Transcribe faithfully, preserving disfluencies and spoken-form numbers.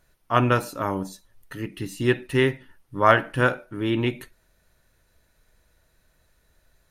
anders aus, kritisierte Walter Wenig.